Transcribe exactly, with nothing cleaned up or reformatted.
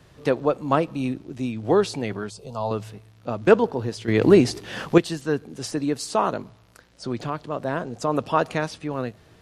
at what might be the worst neighbors in all of uh, biblical history, at least, which is the, the city of Sodom. So we talked about that, and it's on the podcast if you want to